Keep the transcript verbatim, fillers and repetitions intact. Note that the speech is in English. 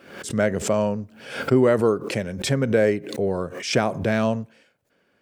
megaphone. Whoever can intimidate or shout down